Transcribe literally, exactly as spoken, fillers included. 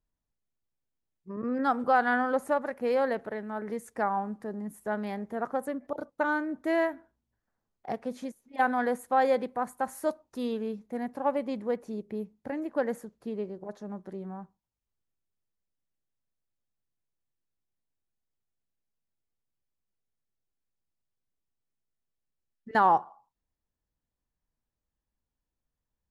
Mm, No, guarda, non lo so perché io le prendo al discount, onestamente. La cosa importante è che ci siano le sfoglie di pasta sottili. Te ne trovi di due tipi. Prendi quelle sottili che cuociono prima. No,